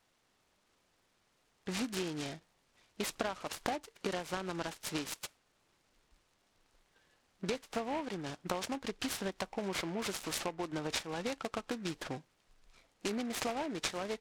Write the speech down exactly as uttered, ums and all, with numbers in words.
Введение. Из праха встать и розаном расцвесть. Бегство вовремя должно приписывать такому же мужеству свободного человека, как и битву. Иными словами, человек